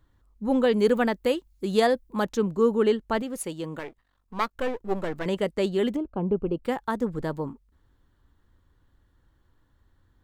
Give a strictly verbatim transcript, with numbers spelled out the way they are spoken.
உங்கள் நிறுவனத்தை யெல்ப் மற்றும் கூகிளில் பதிவு செய்யுங்கள், மக்கள் உங்கள் வணிகத்தை எளிதில் கண்டுபிடிக்க அது உதவும்.